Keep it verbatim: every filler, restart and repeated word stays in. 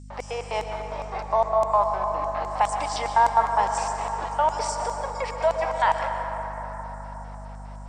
Faz pijamas, não estou me ajudando demais.